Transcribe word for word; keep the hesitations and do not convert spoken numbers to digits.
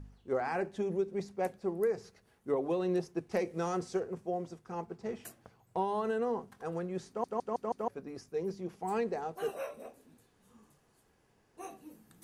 your attitude with respect to risk, your willingness to take non-certain forms of competition, on and on. And when you start for these things, you find out that